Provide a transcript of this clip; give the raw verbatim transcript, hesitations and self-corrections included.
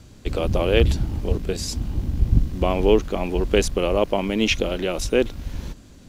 կատարել որպես բանվոր կամ որպես պրարապ ամեն ինչ կարելի ասել